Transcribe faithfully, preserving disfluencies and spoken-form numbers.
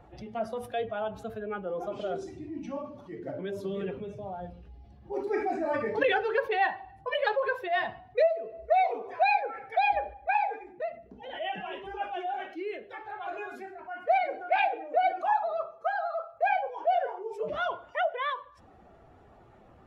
A gente tá só ficar aí parado, não precisa fazer nada não, só pra... Por quê, cara? Começou, já começou a live. Pô, tu vai fazer live aqui? Obrigado pelo café! Obrigado pelo café! Milho! Milho! Milho! Milho! Milho! Pera aí, pai, tô trabalhando aqui! Tá trabalhando, você trabalha... Milho! Milho! Milho! Como? Como? Milho! Milho! João! É o bravo!